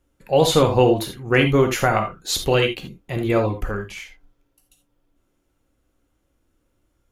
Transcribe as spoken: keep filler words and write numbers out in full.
Also holds rainbow trout, splake, and yellow perch.